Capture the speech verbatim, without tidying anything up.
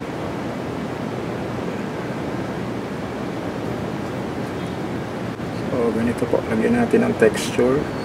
So ganito po, lagyan natin ang texture.